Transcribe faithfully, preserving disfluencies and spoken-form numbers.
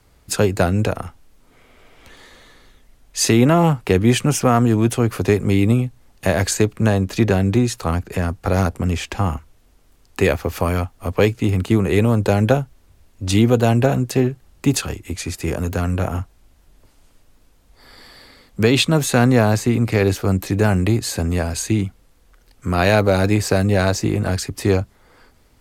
tre dandaer. Senere gav Vishnuswami udtryk for den mening, at accepten af en tridandi-strakt er Paratmanishthar. Derfor føjer oprigtige hengivne endnu en danda, Jiva-dandaen, til de tre eksisterende dandaer. Vaishnav Sanyasien kaldes for en tridandi sanyasi. Mayavadi sanyasien accepterer